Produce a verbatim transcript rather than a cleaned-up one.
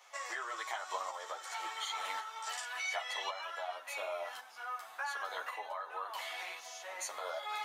we were really kind of blown away by the Tape Machine. Got to learn about uh, some of their cool artwork and some of the